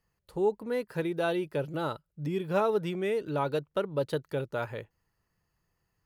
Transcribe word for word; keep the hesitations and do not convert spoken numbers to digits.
थोक में खरीदारी करना दीर्घावधि में लागत पर बचत करता है।